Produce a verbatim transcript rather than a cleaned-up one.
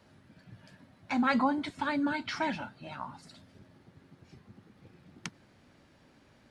"Am I going to find my treasure?" he asked.